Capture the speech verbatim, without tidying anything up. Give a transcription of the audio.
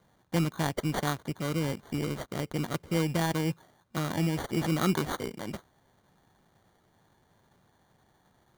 Democrats in South Dakota. It feels like an uphill battle, uh, almost is an understatement.